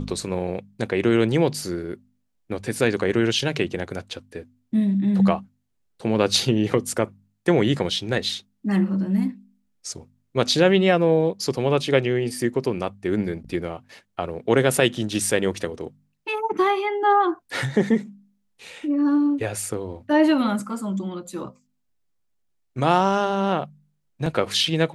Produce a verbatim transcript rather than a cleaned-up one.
とそのなんかいろいろ荷物の手伝いとかいろいろしなきゃいけなくなっちゃってうんうとか、ん。友達を使ってもいいかもしんないし。なるほどね。そう。まあちなみにあの、そう、友達が入院することになってうんぬんっていうのは、あの、俺が最近実際に起きたこと。えー、大変だ。いやー、いや、そう。大丈夫なんですか、その友達は。まあ、なんか不思議な